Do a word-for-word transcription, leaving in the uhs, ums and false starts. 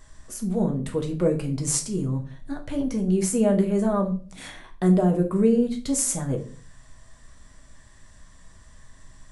want what he broke in to steal, that painting you see under his arm, and I've agreed to sell it